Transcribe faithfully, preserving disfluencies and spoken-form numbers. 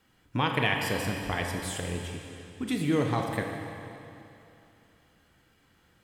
Market access and pricing strategy, which is your healthcare